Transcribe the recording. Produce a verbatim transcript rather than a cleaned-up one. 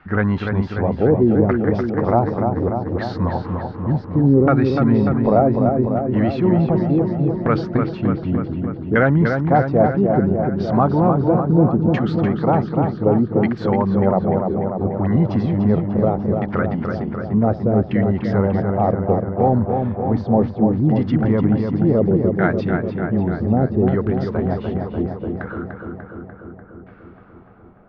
граничной свободы, яркость красок, снов, истинную радость семейных праздников и веселым последствием простых чаепитий. Рамис Катя Опикина смогла вдохнуть эти чувства и краски в свои коллекционные работы. Окунитесь в мир красок и традиций. На сайте юник церамик арт точка ком вы сможете увидеть и приобрести работы Кати и узнать о ее предстоящих выставках.